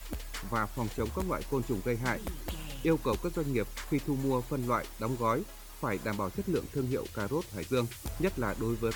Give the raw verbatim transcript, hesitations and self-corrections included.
và phòng chống các loại côn trùng gây hại. Yêu cầu các doanh nghiệp khi thu mua phân loại, đóng gói phải đảm bảo chất lượng thương hiệu cà rốt Hải Dương, nhất là đối với